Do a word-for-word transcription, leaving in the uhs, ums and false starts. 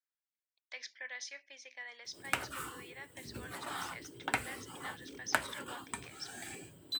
L'exploració física de l'espai és produïda pels vols espacials tripulats i naus espacials robòtiques.